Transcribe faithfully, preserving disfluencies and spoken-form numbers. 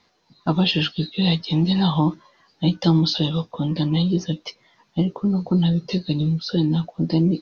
Abajijwe ibyo yagenderaho ahitamo umusore bakundana yagize ati “Ariko nubwo ntabiteganya umusore nakunda ni